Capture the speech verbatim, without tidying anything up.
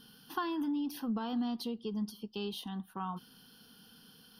Find the need for biometric identification from